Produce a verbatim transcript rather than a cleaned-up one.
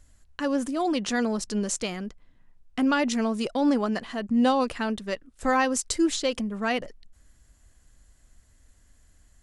I was the only journalist in the stand, and my journal the only one that had no account of it, for I was too shaken to write it.